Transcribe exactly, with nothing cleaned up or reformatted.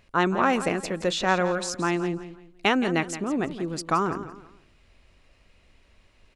I'm wise, answered the shadower, smiling, and the next moment he was gone.